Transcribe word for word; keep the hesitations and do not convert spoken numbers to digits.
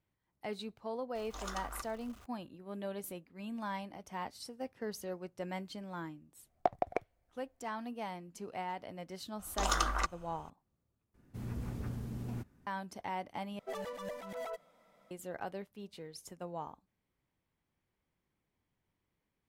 As you pull away from that starting point, you will notice a green line attached to the cursor with dimension lines. Click down again to add an additional segment to the wall. Down to add any or other features to the wall.